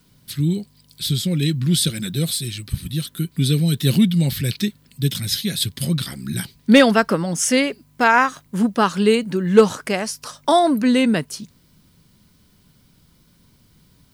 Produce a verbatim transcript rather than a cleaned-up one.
Flour, ce sont les Blues Serenaders et je peux vous dire que nous avons été rudement flattés d'être inscrits à ce programme-là. Mais on va commencer par vous parler de l'orchestre emblématique.